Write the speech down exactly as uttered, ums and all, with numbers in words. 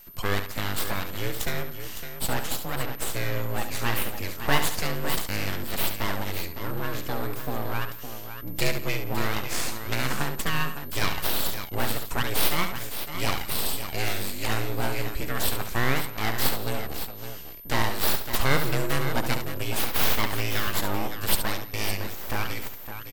podcast on YouTube. So I just wanted to like have a few questions and just have any rumors going forward. Did we watch Manhunter? Yes. Was it pretty sick? Yes. Is young William Peterson a fan? Absolutely. Does Tom Noonan look at least seventy years old despite being thirty?